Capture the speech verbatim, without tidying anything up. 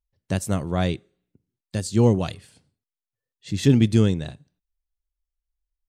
That's not right. That's your wife. She shouldn't be doing that.